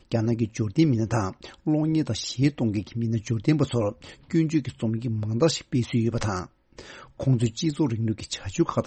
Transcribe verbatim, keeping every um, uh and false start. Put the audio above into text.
갸나기 조디미나다 롱이다 시동기 기미나 조디버서 균주기 좀기 망다식 비수 유바다 공주 지조력이 자주